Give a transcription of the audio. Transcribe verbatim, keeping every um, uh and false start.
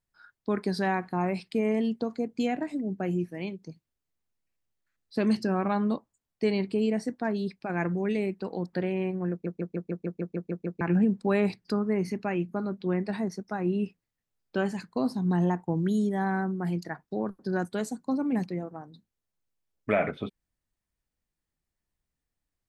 porque, o sea, cada vez que él toque tierra es en un país diferente. O sea, me estoy ahorrando tener que ir a ese país, pagar boleto o tren o lo que, lo que, lo que, lo que, lo que, lo que, lo que, lo que, pagar los impuestos de ese país cuando tú entras a ese país, todas esas cosas, más la comida, más el transporte, o sea, todas esas cosas me las estoy ahorrando. Claro, eso